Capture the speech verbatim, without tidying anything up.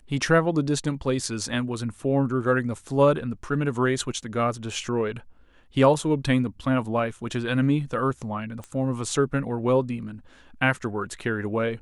He traveled to distant places and was informed regarding the flood and the primitive race which the gods destroyed. He also obtained the plant of life, which his enemy, the Earthlion, in the form of a serpent or well demon, afterwards carried away.